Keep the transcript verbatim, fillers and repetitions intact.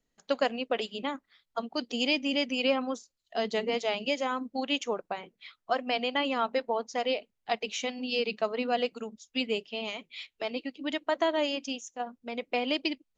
तो करनी पड़ेगी ना। हमको धीरे धीरे धीरे हम उस अ, जगह जाएंगे जहां हम पूरी छोड़ पाए। और मैंने ना यहाँ पे बहुत सारे एडिक्शन ये रिकवरी वाले ग्रुप्स भी देखे हैं। मैंने क्योंकि मुझे पता था ये चीज का, मैंने पहले भी